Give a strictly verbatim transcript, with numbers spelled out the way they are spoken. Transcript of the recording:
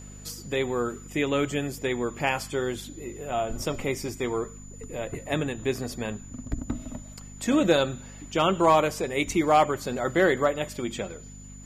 They were theologians, they were pastors, uh, in some cases they were uh, eminent businessmen. Two of them, John Broadus and A T Robertson, are buried right next to each other.